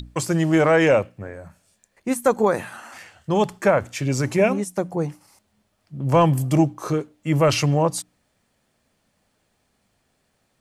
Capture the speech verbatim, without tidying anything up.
просто невероятные. Есть такой. Ну вот как, через океан? Есть такой. Вам вдруг и вашему отцу